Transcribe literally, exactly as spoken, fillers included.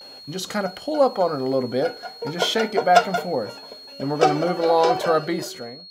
And just kind of pull up on it a little bit and just shake it back and forth. Then we're going to move along to our B string.